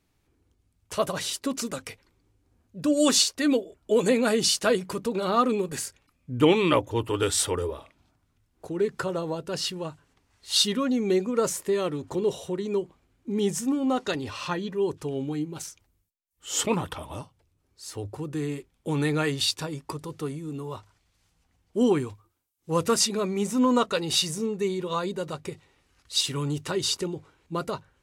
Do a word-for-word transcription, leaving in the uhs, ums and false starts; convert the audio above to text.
ただ一つだけどうしてもお願いしたいことがあるのです。どんなことです、それは。これから私は城に巡らせてあるこの堀の水の中に入ろうと思います。そなたが？そこでお願いしたいことというのは、王よ、私が水の中に沈んでいる間だけ城に対してもまた